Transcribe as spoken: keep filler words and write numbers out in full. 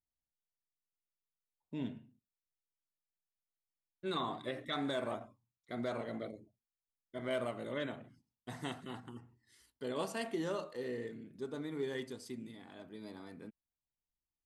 Mm. No, es Canberra. Canberra, Canberra. Canberra, pero bueno. Pero vos sabés que yo, eh, yo también hubiera dicho Sydney a la primera, ¿me entendés?